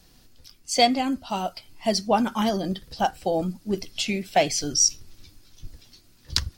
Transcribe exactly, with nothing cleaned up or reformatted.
Sandown Park has one island platform with two faces.